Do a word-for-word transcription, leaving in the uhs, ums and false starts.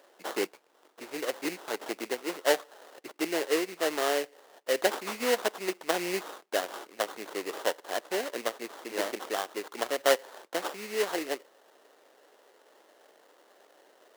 Set. Die sind auf jeden Fall tricky. Das ist auch, ich bin dann irgendwann mal, äh, das Video hatte mich, war nicht das, was mich sehr geschockt hatte und was mich ein bisschen schlaflos gemacht hat, weil das Video habe ich dann